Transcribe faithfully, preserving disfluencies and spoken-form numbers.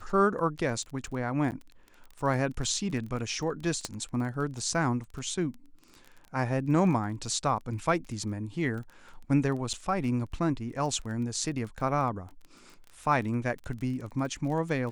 heard or guessed which way I went, for I had proceeded but a short distance when I heard the sound of pursuit. I had no mind to stop and fight these men here, when there was fighting aplenty elsewhere in the city of Carabra, fighting that could be of much more avail